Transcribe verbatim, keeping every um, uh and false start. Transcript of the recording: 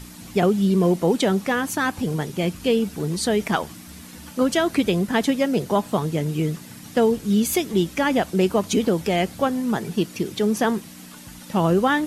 有義務保障加沙平民嘅基本需求。澳洲決定派出一名國防人員到以色列加入美國主導嘅軍民協調中心。台灣